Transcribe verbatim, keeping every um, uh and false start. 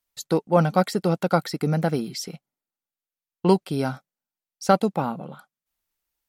vuonna kaksituhattakaksikymmentäviisi. Lukija Satu Paavola.